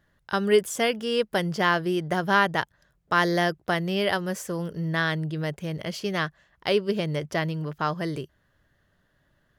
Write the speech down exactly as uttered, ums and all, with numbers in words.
ꯑꯃꯔꯤꯠꯁꯔꯒꯤ ꯄꯟꯖꯥꯕꯤ ꯙꯥꯕꯥꯗ ꯄꯥꯂꯛ ꯄꯅꯤꯔ ꯑꯃꯁꯨꯡ ꯅꯥꯟꯒꯤ ꯃꯊꯦꯜ ꯑꯁꯤꯅ ꯑꯩꯕꯨ ꯍꯦꯟꯅ ꯆꯥꯅꯤꯡꯕ ꯐꯥꯎꯍꯜꯂꯤ꯫